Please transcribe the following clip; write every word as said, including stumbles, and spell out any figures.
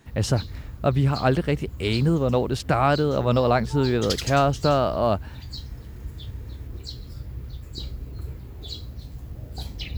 Altså, og vi har aldrig rigtig anet, hvornår det startede, og hvornår lang tid vi har været kærester, og